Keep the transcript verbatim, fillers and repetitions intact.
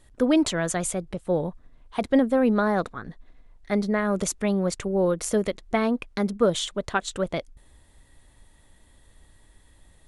The winter, as I said before, had been a very mild one, and now the spring was toward, so that bank and bush were touched with it.